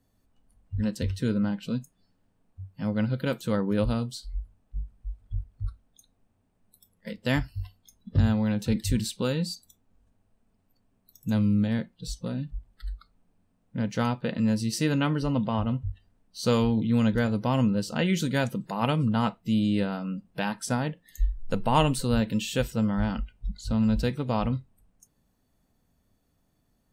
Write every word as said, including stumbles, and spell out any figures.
We're going to take two of them actually. And we're going to hook it up to our wheel hubs. Right there. And we're going to take two displays. Numeric display. I'm going to drop it, and as you see the numbers on the bottom, so you want to grab the bottom of this. I usually grab the bottom, not the um, back side. The bottom so that I can shift them around. So I'm going to take the bottom.